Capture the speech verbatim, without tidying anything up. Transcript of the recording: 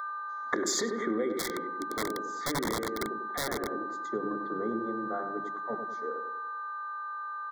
The situation became a serious impediment to Lithuanian language culture.